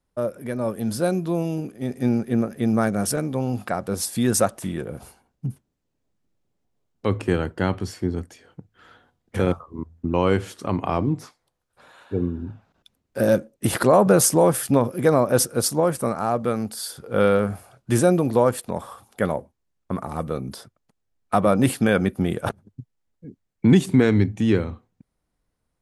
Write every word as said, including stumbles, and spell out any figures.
Äh, genau, in Sendung, in, in, in in meiner Sendung gab es viel Satire. Okay, da gab es viel Satire. Ja. Ähm, läuft am Abend. Ähm, Äh, ich glaube, es läuft noch, genau, es, es läuft am Abend, äh, die Sendung läuft noch, genau, am Abend, aber nicht mehr mit mir. nicht mehr mit dir.